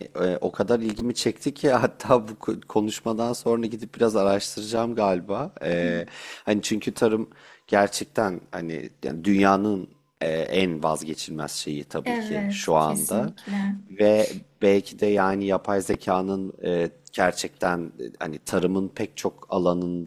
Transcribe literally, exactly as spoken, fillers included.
e, o kadar ilgimi çekti ki hatta bu ko- konuşmadan sonra gidip biraz araştıracağım galiba. E, hani çünkü tarım gerçekten hani yani dünyanın e, en vazgeçilmez şeyi tabii ki Evet, şu anda. kesinlikle. Ve belki de yani yapay zekanın e, gerçekten e, hani tarımın pek çok alanında